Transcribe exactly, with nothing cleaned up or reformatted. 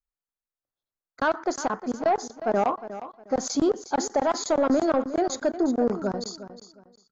Cal que sàpigues, però, que ací estaràs solament el temps que tu vulgues.